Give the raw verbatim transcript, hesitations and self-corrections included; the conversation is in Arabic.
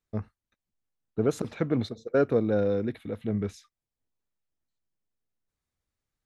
آه. طب بس بتحب المسلسلات ولا ليك في الافلام بس؟